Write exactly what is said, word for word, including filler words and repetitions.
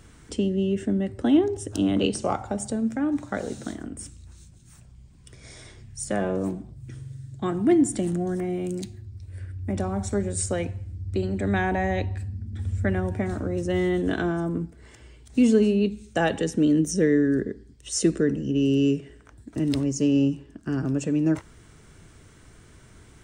T V from McPlans, and a SWAT custom from Carly Plans. So on Wednesday morning, my dogs were just like being dramatic for no apparent reason. Um, usually that just means they're super needy and noisy, um, which I mean, they're